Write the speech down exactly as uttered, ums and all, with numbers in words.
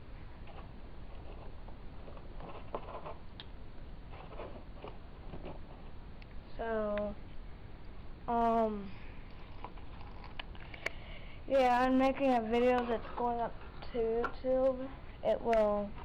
So, um, yeah, I'm making a video that's going up to YouTube. It will